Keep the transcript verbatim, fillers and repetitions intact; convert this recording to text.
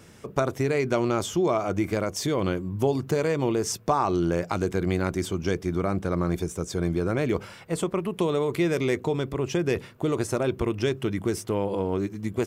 Partirei da una sua dichiarazione: volteremo le spalle a determinati soggetti durante la manifestazione in Via D'Amelio, e soprattutto volevo chiederle come procede quello che sarà il progetto di questo di questo